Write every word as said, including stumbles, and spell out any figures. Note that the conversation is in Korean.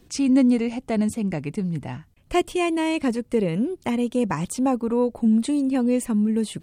가치 있는 일을 했다는 생각이 듭니다. 타티아나의 가족들은 딸에게 마지막으로 공주인형을 선물로 주고